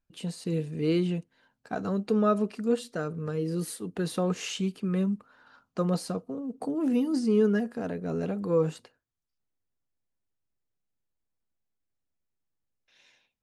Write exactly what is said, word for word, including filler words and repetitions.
tinha cerveja. Cada um tomava o que gostava, mas os- o pessoal chique mesmo toma só com, com um vinhozinho, né, cara? A galera gosta.